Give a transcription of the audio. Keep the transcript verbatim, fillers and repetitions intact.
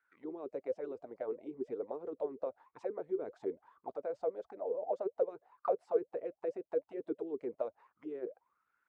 Jumala tekee sellaista, mikä on ihmisille mahdotonta, ja sen mä hyväksyn. Mutta tässä on myöskin osattava katsoa, että, ettei sitten tietty tulkinta vie